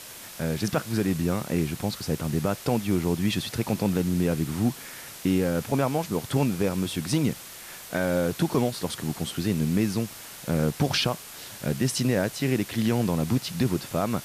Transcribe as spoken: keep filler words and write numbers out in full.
Euh, j'espère que vous allez bien et je pense que ça va être un débat tendu aujourd'hui. Je suis très content de l'animer avec vous. Et euh, premièrement, je me retourne vers Monsieur Xing. Euh, tout commence lorsque vous construisez une maison euh, pour chat euh, destinée à attirer les clients dans la boutique de votre femme.